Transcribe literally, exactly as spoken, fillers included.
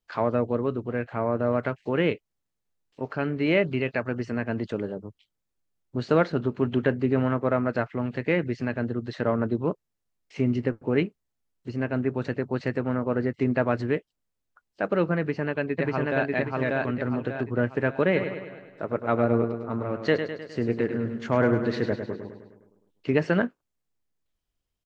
খাওয়া দাওয়া করবো, দুপুরের খাওয়া দাওয়াটা করে ওখান দিয়ে ডিরেক্ট আমরা বিছনাকান্দি চলে যাব। বুঝতে পারছো? দুপুর দুটার দিকে মনে করো আমরা জাফলং থেকে বিছনাকান্দির উদ্দেশ্যে রওনা দিব, সিএনজিতে করেই। বিছনাকান্দি পৌঁছাতে পৌঁছাতে মনে করো যে তিনটা বাজবে। তারপর ওখানে বিছনাকান্দিতে বিছনাকান্দিতে হালকা এক ঘন্টার মতো একটু ঘোরাফেরা করে তারপর আবার আমরা হচ্ছে সিলেটের শহরের উদ্দেশ্যে ব্যাক করবো। ঠিক আছে না?